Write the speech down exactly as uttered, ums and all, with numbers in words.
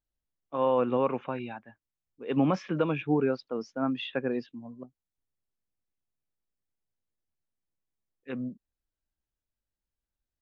اه اللي هو الرفيع ده. الممثل ده مشهور يا اسطى، بس انا مش فاكر اسمه والله. اب-